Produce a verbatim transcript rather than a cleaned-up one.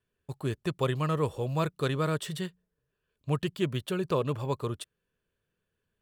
ଆମକୁ ଏତେ ପରିମାଣର ହୋମ୍‌ୱାର୍କ କରିବାର ଅଛି ଯେ ମୁଁ ଟିକିଏ ବିଚଳିତ ଅନୁଭବ କରୁଛି।